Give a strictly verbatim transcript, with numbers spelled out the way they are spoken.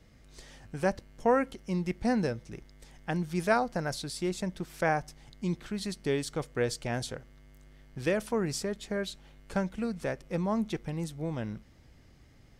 that pork independently and without an association to fat increases the risk of breast cancer. Therefore, researchers conclude that among Japanese women